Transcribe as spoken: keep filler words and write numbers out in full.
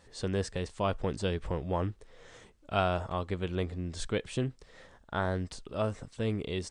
so in this case five point zero point one. Uh, I'll give it a link in the description. And the other thing is